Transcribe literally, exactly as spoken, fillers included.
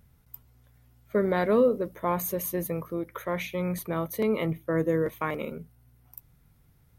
For metal, the processes include crushing, smelting, and further refining.